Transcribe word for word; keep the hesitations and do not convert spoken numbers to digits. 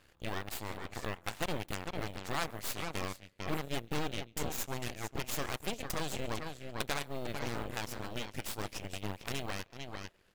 you know, obviously the header we got in the driver's seat there would have the ability to swing at your pitch. So I think it tells you, like, a guy who, you know, has an elite pitch selection is doing anyway, anyway.